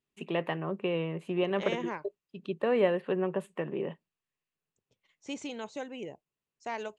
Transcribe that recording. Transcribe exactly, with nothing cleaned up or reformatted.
Bicicleta, ¿no? Que si bien Eh, aprendiste ajá. chiquito, ya después nunca se te olvida. Sí, sí, no se olvida. O sea, lo